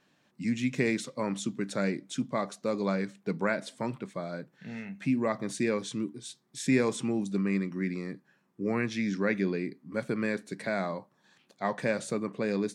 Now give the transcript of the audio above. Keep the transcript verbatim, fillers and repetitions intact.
U G K's um, Super Tight, Tupac's Thug Life, The Brat's Functified, mm. Pete Rock and C L, Smo- C L Smooth's The Main Ingredient, Warren G's Regulate, Method Man's Tikal, Outkast Southern Playlist